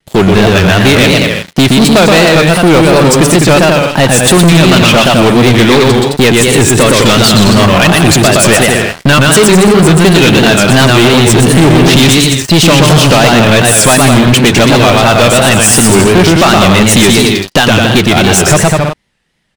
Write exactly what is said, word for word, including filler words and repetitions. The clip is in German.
Runde einer W M. Die Fußballwelt früher vor uns gezittert, als Turniermannschaft wurden wir gelobt, jetzt ist Deutschland nur noch ein Fußballzwerg. Nach zehn Minuten sind wir drin, als Gnabry uns in Führung schießt, die Chancen steigen, als zwei Minuten später Morata das eins zu null für Spanien erzielt. Dann geht alles kaputt.